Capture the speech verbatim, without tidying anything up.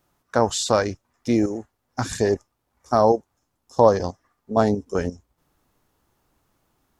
gawsai, giw, achub, pawb, coel, maengwyn.